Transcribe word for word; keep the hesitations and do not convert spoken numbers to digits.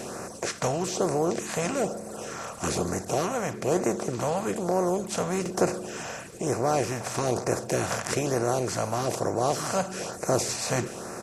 stoßen wollen können. Also Methoden wie Predigt im David mal und so weiter. Ich weiss, jetzt fängt der Kinder langsam an zu verwachen, dass sie